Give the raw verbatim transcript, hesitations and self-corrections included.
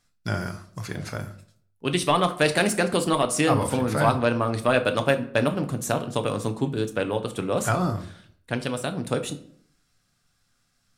Naja, auf jeden Fall. Und ich war noch, vielleicht kann ich es ganz kurz noch erzählen, aber bevor wir Fragen weitermachen. Ich war ja bei noch, bei, bei noch einem Konzert, und zwar bei unseren Kumpels bei Lord of the Lost. Ah. Kann ich ja mal sagen, im Täubchen.